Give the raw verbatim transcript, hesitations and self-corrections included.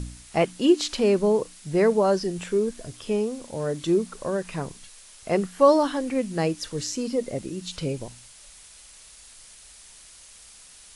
At each table there was in truth a king or a duke or a count, and full a hundred knights were seated at each table.